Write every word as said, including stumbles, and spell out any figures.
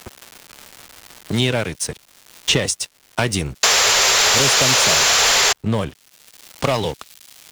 Нейрорыцарь. Часть один. Ростом Царь. ноль. Пролог.